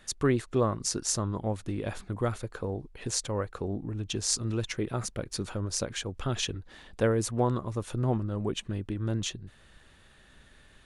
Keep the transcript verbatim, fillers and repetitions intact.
This brief glance at some of the ethnographical, historical, religious and literary aspects of homosexual passion, there is one other phenomenon which may be mentioned.